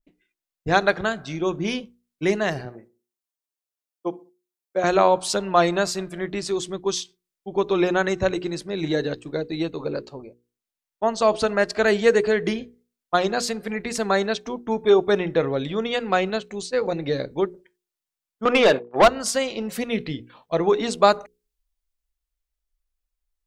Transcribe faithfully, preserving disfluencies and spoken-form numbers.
ध्यान रखना जीरो भी लेना है हमें। तो पहला ऑप्शन माइनस इन्फिनिटी से उसमें कुछ टू को तो लेना नहीं था लेकिन इसमें लिया जा चुका है, तो ये तो गलत हो गया। कौन सा ऑप्शन मैच करा, ये देखे डी, माइनस इन्फिनिटी से माइनस टू, टू पे open interval, union minus two से वन गया, गुड। यूनियन वन से इंफिनिटी, और वो इस बात